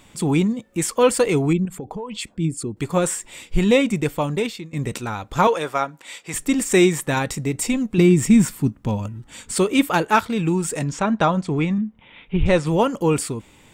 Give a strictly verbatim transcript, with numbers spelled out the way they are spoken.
This win is also a win for Coach Pitso because he laid the foundation in the club. However, he still says that the team plays his football. So if Al Ahly lose and Sundowns win, he has won also.